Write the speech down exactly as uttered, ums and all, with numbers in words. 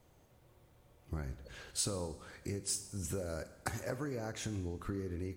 Right. So it's the every action will create an